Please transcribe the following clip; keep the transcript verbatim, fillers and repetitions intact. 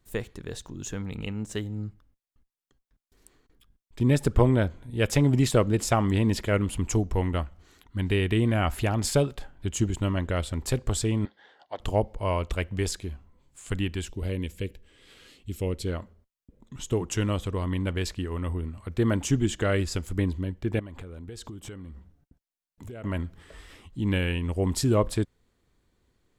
fægtevæskeudsømning inden scenen. De næste punkter, jeg tænker, vi lige står op lidt sammen. Vi har egentlig skrevet dem som to punkter. Men det, det ene er at fjerne salt. Det er typisk noget, man gør sådan tæt på scenen. Og drop og drikke væske, fordi det skulle have en effekt i forhold til at stå tyndere, så du har mindre væske i underhuden. Og det, man typisk gør i som forbindelse med, det er det, man kalder en væskeudtømning. Det er, at man i en, en rum tid op til